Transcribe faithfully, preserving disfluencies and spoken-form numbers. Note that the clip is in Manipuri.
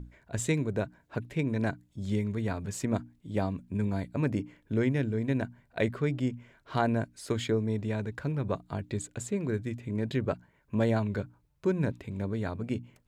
ꯑꯁꯦꯡꯕꯗ ꯍꯛꯊꯦꯡꯅꯅ ꯌꯦꯡꯕ ꯌꯥꯕꯁꯤꯃ ꯌꯥꯝ ꯅꯨꯡꯉꯥꯏ ꯑꯃꯗꯤ ꯂꯣꯏꯅ ꯂꯣꯏꯅꯅ ꯑꯩꯈꯣꯏꯒꯤ ꯍꯥꯟꯅ ꯁꯣꯁꯤꯌꯦꯜ ꯃꯦꯗꯤꯌꯥꯗ ꯈꯪꯅꯕ ꯑꯥꯔꯇꯤꯁ ꯑꯁꯦꯡꯕꯗꯗꯤ ꯊꯦꯡꯅꯗ꯭ꯔꯤꯕ ꯃꯌꯥꯝꯒ ꯄꯨꯟꯅ ꯊꯦꯡꯅꯕ ꯌꯥꯕꯒꯤ